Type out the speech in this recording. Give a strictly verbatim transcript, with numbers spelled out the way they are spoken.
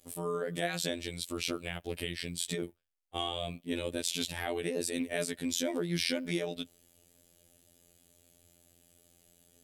for gas engines for certain applications too. Um, you know, that's just how it is. And as a consumer, you should be able to